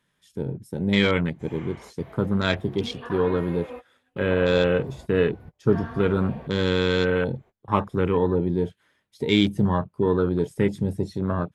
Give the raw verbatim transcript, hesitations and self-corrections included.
İşte mesela neye örnek verebiliriz? İşte kadın erkek eşitliği olabilir. Ee, işte çocukların e, hakları olabilir. İşte eğitim hakkı olabilir. Seçme seçilme hakkı.